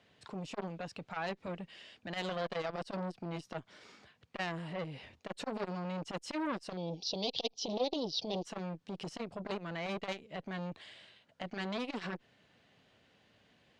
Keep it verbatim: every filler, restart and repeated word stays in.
kommissionen, der skal pege på det. Men allerede da jeg var sundhedsminister, der, øh, der tog vi jo nogle initiativer, som, som ikke rigtig lykkedes, men som vi kan se problemerne af i dag, at man, at man ikke har